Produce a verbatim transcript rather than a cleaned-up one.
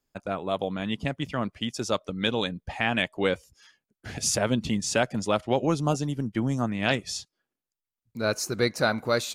at that level, man. You can't be throwing pizzas up the middle in panic with seventeen seconds left. What was Muzzin even doing on the ice? That's the big time question.